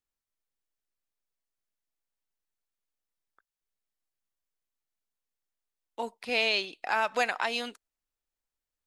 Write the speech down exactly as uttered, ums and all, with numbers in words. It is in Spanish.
Ok, ah, bueno, hay un,